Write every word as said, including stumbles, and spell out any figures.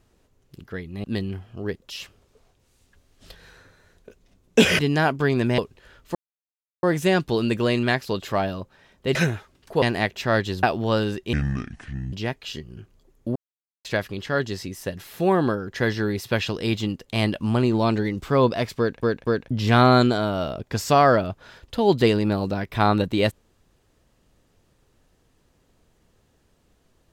Great name. Min Rich. They did not bring the man out. For, for example, in the Ghislaine Maxwell trial, they did quote Mann Act charges. That was in injection. Trafficking charges, he said. Former Treasury Special Agent and money laundering probe expert John uh, Cassara told Daily Mail dot com that the